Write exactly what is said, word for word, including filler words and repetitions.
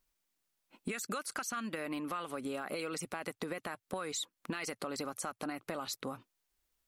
Jos Gotska Sandönin valvojia ei olisi päätetty vetää pois, naiset olisivat saattaneet pelastua.